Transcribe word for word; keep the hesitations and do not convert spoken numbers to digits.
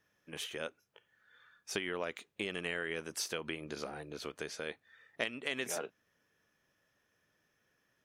finished yet. So you're like in an area that's still being designed, is what they say. And and it's it.